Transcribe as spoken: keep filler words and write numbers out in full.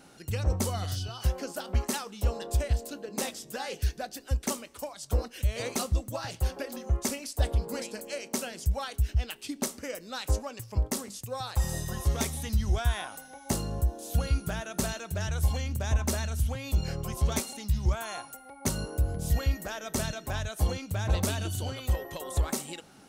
The ghetto bird, cause I be outie on the test to the next day. Dodging incoming cards going every other way. Daily routine, stacking grits to everything's right. And I keep a pair of Nikes running from three strikes. Three strikes and you out. Swing, batter, batter, batter, swing, batter, batter, swing. Three strikes and you out. Swing, batter, batter, batter, swing, batter, batter, swing. On the po-po so I can hit him.